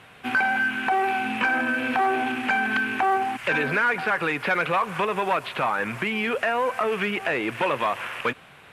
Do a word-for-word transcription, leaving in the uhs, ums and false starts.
It is now exactly ten o'clock, Bulova watch time. B U L O V A, Bulova. When